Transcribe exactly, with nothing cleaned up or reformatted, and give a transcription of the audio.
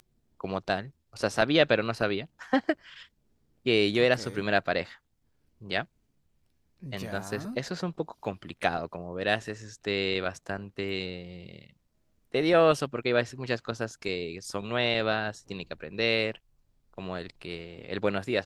como tal. O sea, sabía, pero no sabía que yo era su Ok. primera pareja, ¿ya? Entonces, Ya. eso es un poco complicado, como verás, es este bastante tedioso porque hay veces muchas cosas que son nuevas, tiene que aprender, como el que el buenos días,